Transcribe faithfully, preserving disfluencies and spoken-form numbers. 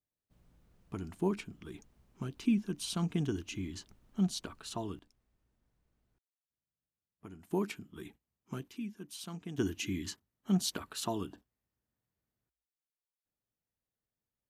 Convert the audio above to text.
But unfortunately, my teeth had sunk into the cheese and stuck solid. But unfortunately, my teeth had sunk into the cheese and stuck solid.